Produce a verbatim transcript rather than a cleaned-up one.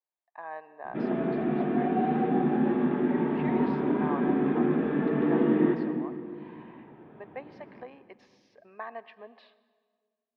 And uh, so my teachers were very, very curious about how we do that and so on. But basically, it's management